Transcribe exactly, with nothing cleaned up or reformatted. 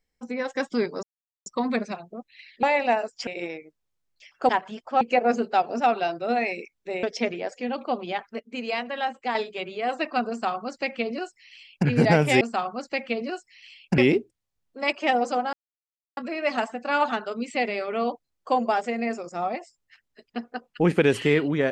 días que estuvimos conversando, una de las che- con Gatico, y que resultamos hablando de, de chocherías que uno comía, de- dirían de las galguerías de cuando estábamos pequeños, y mira que Sí, estábamos pequeños, sí. me quedó sonando y dejaste trabajando mi cerebro con base en eso, ¿sabes? Uy, pero es que, uy,